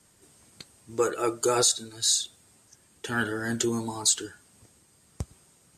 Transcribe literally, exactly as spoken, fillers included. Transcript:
But Augustinus turned her into a monster.